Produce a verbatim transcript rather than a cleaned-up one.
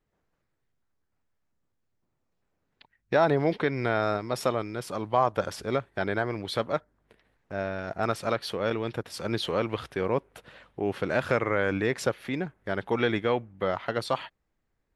يعني ممكن آه، مثلا نسأل بعض أسئلة، يعني نعمل مسابقة. آه، أنا أسألك سؤال وأنت تسألني سؤال باختيارات، وفي الآخر آه، اللي يكسب فينا، يعني كل اللي يجاوب حاجة صح